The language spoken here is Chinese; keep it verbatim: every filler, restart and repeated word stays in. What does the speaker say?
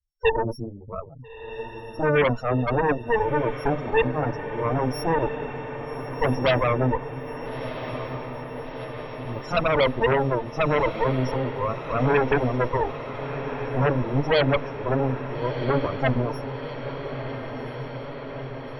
这东西你管管。这个时候，我们有那种身体的大姐，我们所有乱七八糟的。你看到了别人的，你看到了别人的生活，然后又非常的够。然后你一下他可能我我们晚上没有。